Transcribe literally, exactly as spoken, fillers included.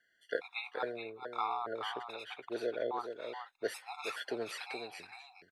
أنا شفت الجزء الأول بس بس شفته من شفته من